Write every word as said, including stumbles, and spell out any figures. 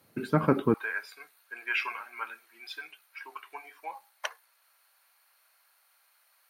Sachertorte essen, wenn wir schon einmal in Wien sind, schlug Toni vor.